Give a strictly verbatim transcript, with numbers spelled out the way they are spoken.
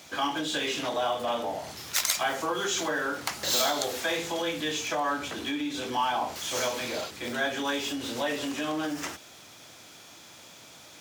compensation allowed by law. I further swear that I will faithfully discharge the duties of my office. So help me God. Congratulations, and ladies and gentlemen,